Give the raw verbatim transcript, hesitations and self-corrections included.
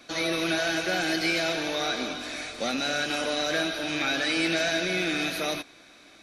قاتلنا بادي الرأي وما نرى لكم علينا من فضل